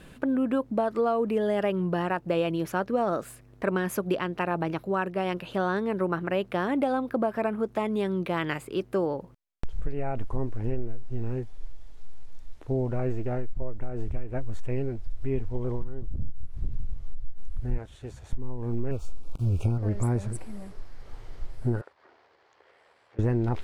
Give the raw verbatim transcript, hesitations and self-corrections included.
penduduk Butlow di lereng barat daya New South Wales, termasuk di antara banyak warga yang kehilangan rumah mereka dalam kebakaran hutan yang ganas itu. It's pretty hard to comprehend that, you know, four days ago, five days ago, that was standing, beautiful little room. Now it's just a smouldering mess. You can't replace it. No. Is that enough